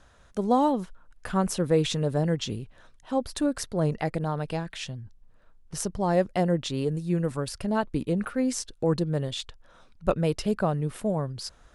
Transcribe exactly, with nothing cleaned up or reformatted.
The law of conservation of energy helps to explain economic action. The supply of energy in the universe cannot be increased or diminished, but may take on new forms.